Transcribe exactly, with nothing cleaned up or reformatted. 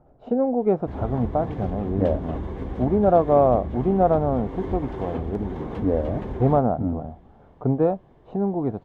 신흥국에서 자금이 빠지잖아요. 예를 들면 네. 우리나라가 우리나라는 실적이 좋아요. 예를 들면 네. 대만은 안 음. 좋아요. 근데 신흥국에서